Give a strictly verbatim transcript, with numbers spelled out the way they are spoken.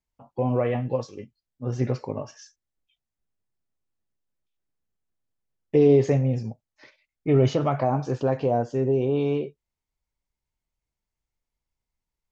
con Ryan Gosling. No sé si los conoces. Ese mismo. Y Rachel McAdams es la que hace de